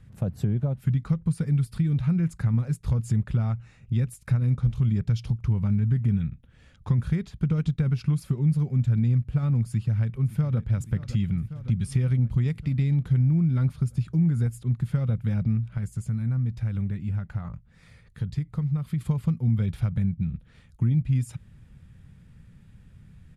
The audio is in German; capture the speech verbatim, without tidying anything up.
verzögert. Für die Cottbuser Industrie- und Handelskammer ist trotzdem klar, jetzt kann ein kontrollierter Strukturwandel beginnen. Konkret bedeutet der Beschluss für unsere Unternehmen Planungssicherheit und Förderperspektiven. Die bisherigen Projektideen können nun langfristig umgesetzt und gefördert werden, heißt es in einer Mitteilung der I H K. Kritik kommt nach wie vor von Umweltverbänden. Greenpeace